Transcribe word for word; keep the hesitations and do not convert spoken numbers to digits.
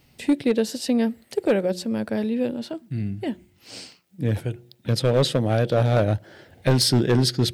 hyggeligt, og så tænker jeg, det kunne jeg da godt tænke mig at gøre alligevel, og så, mm. ja. Ja, fedt. Jeg tror også for mig, der har jeg altid elsket